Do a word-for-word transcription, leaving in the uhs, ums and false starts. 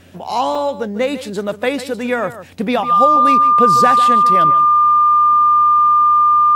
of all the nations on the face of the earth to be a holy possession to Him.